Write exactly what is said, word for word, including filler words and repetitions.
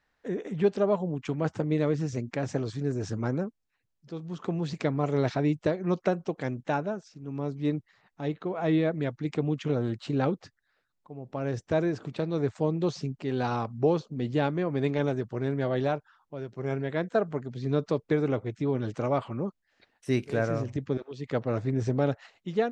Eh, yo trabajo mucho más también a veces en casa los fines de semana, entonces busco música más relajadita, no tanto cantada, sino más bien ahí, co- ahí ah, me aplica mucho la del chill out, como para estar escuchando de fondo sin que la voz me llame o me den ganas de ponerme a bailar o de ponerme a cantar, porque pues si no, todo pierdo el objetivo en el trabajo, ¿no? Sí, Ese es el claro. tipo de música para fin de semana. Y ya